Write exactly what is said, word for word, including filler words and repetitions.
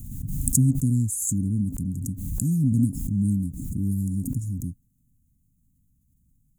ꯆꯍꯤ ꯇꯔꯥ ꯁꯨꯔꯕ ꯃꯇꯝꯗꯗꯤ ꯑꯌꯥꯝꯕꯅ ꯃꯣꯏꯅ ꯂꯥꯏ ꯌꯦꯛꯄ ꯍꯩꯔꯦ꯫